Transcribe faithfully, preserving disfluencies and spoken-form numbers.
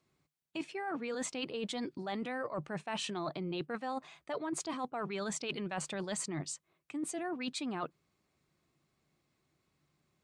If you're a real estate agent, lender, or professional in Naperville that wants to help our real estate investor listeners, consider reaching out